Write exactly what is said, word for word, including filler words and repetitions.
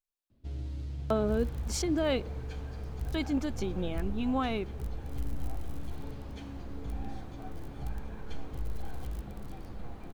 呃，现在最近这几年，因为